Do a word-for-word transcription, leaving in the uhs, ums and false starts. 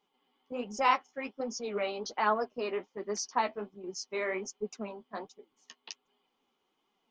The exact frequency range allocated for this type of use varies between countries.